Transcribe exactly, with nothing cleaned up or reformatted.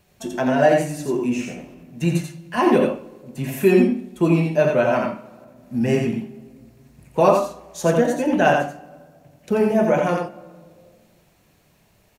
to analyze this whole issue. Did Ayo defame Toyin Abraham? Maybe. Because suggesting that Toyin Abraham